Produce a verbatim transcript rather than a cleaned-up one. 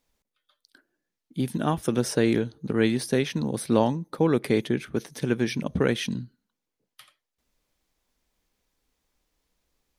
Even after the sale, the radio station was long co-located with the television operation.